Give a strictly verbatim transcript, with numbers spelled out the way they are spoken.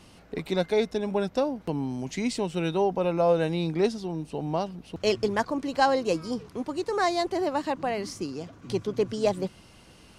Es que las calles están en buen estado, son muchísimos, sobre todo para el lado de la niña inglesa, son, son más... Son... El, el más complicado es el de allí, un poquito más allá antes de bajar para Ercilla, que tú te pillas de